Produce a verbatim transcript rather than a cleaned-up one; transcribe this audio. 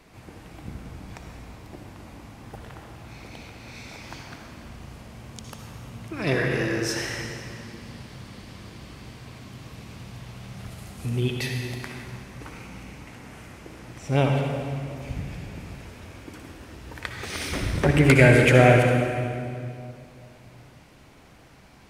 There it is. Neat. So, I'll give you guys a try.